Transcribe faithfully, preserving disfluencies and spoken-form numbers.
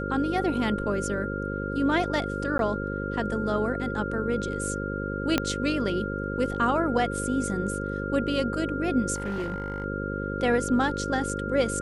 On the other hand, Poyser, you might let Thurl have the lower and upper ridges, which really, with our wet seasons, would be a good riddance for you. There is much less risk